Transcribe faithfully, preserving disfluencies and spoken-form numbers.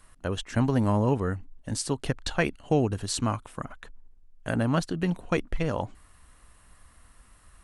I was trembling all over, and still kept tight hold of his smock frock, and I must have been quite pale.